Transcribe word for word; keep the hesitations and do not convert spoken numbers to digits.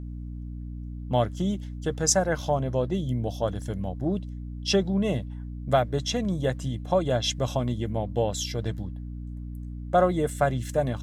مارکی که پسر خانواده‌ای مخالف ما بود، چگونه و به چه نیتی پایش به خانه ما باز شده بود؟ برای فریفتن